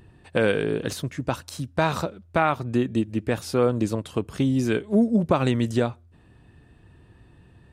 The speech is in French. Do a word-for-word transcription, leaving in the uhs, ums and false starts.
Euh, elles sont tues par qui ? Par, par des, des, des personnes, des entreprises ou, ou par les médias ?